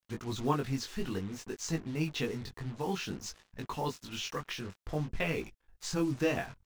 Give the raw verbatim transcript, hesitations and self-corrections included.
It was one of his fiddlings that sent nature into convulsions and caused the destruction of Pompeii. So there,